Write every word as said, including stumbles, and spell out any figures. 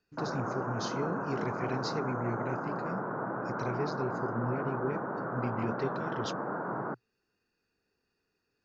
Consultes d'informació i referència bibliogràfica a través del formulari web Biblioteca Respon.